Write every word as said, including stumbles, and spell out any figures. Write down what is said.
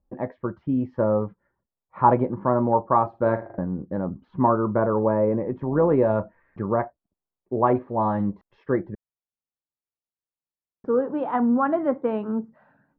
expertise of how to get in front of more prospects and in a smarter, better way. And it's really a direct lifeline straight to the. Absolutely. And one of the things